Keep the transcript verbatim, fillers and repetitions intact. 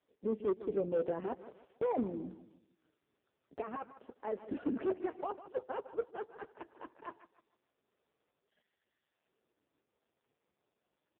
Wie viele Kilometer hat denn gehabt, als du es gekauft hast?